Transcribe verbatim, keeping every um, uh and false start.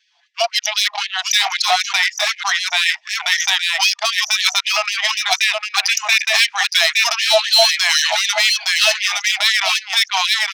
People describe your sandwich, I say everything. They say, well, come on, this is a normal one. I said, I just said everything. It's only on there. You know what I mean? It's gonna be made on pickle.